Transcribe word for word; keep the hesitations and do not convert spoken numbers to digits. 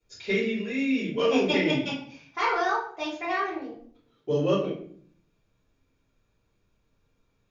It's Katie Lee. Welcome, Katie. Hi, Will. Thanks for having me. Well, welcome.